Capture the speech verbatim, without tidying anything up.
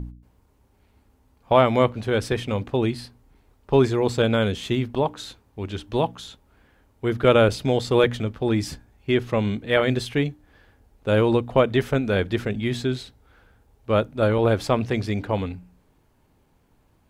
Hi and welcome to our session on pulleys. Pulleys are also known as sheave blocks or just blocks. We've got a small selection of pulleys here from our industry. They all look quite different, they have different uses, but they all have some things in common.